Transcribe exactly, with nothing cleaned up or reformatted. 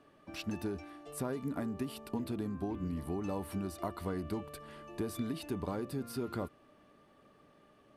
Schnitte zeigen ein dicht unter dem Bodenniveau laufendes Aquädukt, dessen lichte Breite ca.